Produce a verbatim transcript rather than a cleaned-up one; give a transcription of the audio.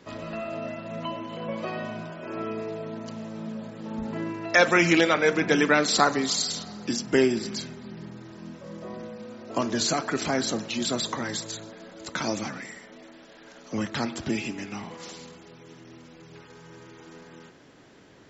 Every healing and every deliverance service is based on the sacrifice of Jesus Christ at Calvary. And we can't pay him enough.